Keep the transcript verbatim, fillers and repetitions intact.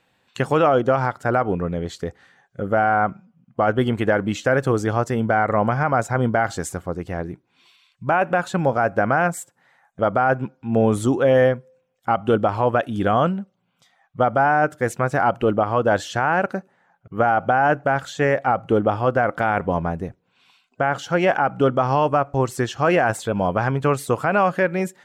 که خود آیدا حق طلب اون رو نوشته و باید بگیم که در بیشتر توضیحات این برنامه هم از همین بخش استفاده کردیم. بعد بخش مقدمه است و بعد موضوع عبدالبها و ایران و بعد قسمت عبدالبها در شرق و بعد بخش عبدالبها در غرب آمده. بخش های عبدالبها و پرسش های عصر ما و همینطور سخن آخر نیز